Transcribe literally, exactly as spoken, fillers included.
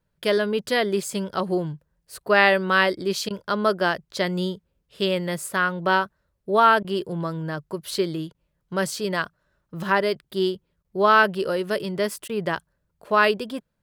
kilometre ꯂꯤꯁꯤꯡ ꯑꯍꯨꯝ, square mile ꯂꯤꯁꯤꯡ ꯑꯃꯒ ꯆꯟꯅꯤ ꯍꯦꯟꯅ ꯁꯥꯡꯕ ꯋꯥꯒꯤ ꯎꯃꯪꯅ ꯀꯨꯞꯁꯤꯜꯂꯤ, ꯃꯁꯤꯅ ꯚꯥꯔꯠꯀꯤ ꯋꯥꯒꯤ ꯑꯣꯏꯕ ꯏꯟꯗꯁꯇ꯭ꯔꯤꯗ ꯈ꯭ꯋꯥꯏꯗꯒꯤ